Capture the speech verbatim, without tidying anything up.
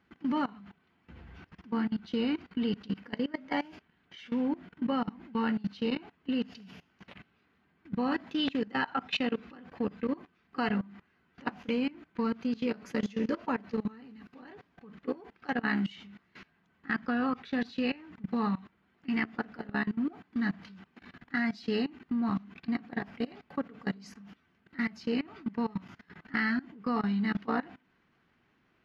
ब ब नीचे લીટી કરી બતાય શુભ બ નીચે લીટી ब થી જુદા અક્ષર ઉપર ખોટું કરો તો આપણે ब થી જે અક્ષર જુદો પડતો હોય એના પર ખોટું કરવાનું છે આ કયો અક્ષર છે બ એના પર કરવાનું નથી આ છે મ એના પર આપણે ખોટું કરીશું આ છે બ આ ગ એના પર